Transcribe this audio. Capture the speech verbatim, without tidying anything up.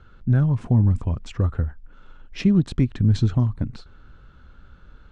Now a former thought struck her. She would speak to Missus Hawkins.